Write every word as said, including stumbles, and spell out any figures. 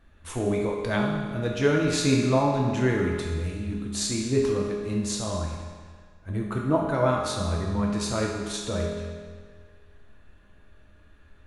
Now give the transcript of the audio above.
before we got down, and the journey seemed long and dreary to me who could see little of it inside, and who could not go outside in my disabled state.